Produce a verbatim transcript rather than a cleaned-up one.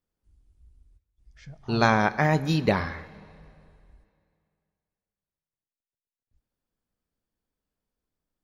là A Di Đà.